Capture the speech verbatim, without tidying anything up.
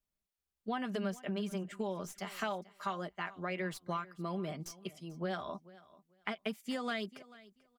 one of the most amazing tools to help, call it that writer's block moment, if you will. I, I feel like